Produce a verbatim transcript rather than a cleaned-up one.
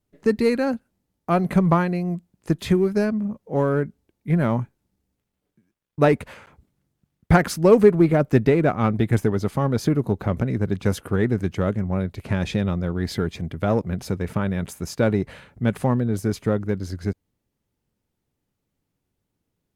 the data on combining the two of them? Or, you know, like Paxlovid, we got the data on because there was a pharmaceutical company that had just created the drug and wanted to cash in on their research and development, so they financed the study. Metformin is this drug that has existed